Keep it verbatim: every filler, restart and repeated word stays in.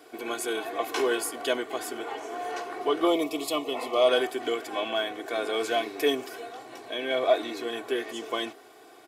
To myself, of course, it can be possible. But going into the championship, I had a little doubt in my mind because I was ranked tenth and we have at least running thirteen points.